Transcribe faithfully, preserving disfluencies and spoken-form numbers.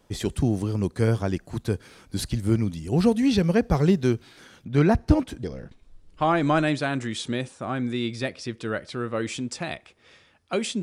et surtout ouvrir nos cœurs à l'écoute de ce qu'il veut nous dire. Aujourd'hui, j'aimerais parler de, de l'attente. Hi, my name's Andrew Smith. I'm the Executive Director of Ocean Tech. Ocean